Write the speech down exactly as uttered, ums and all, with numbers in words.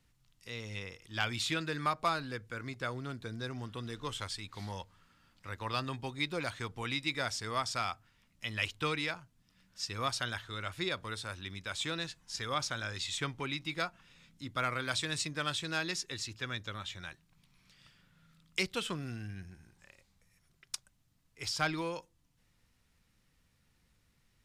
eh, la visión del mapa le permite a uno entender un montón de cosas, y como recordando un poquito, la geopolítica se basa en la historia, se basa en la geografía por esas limitaciones, se basa en la decisión política, y para relaciones internacionales el sistema internacional. Esto es un es algo